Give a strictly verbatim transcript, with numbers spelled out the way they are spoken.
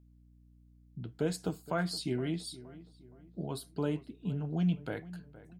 The best of five series was played in Winnipeg.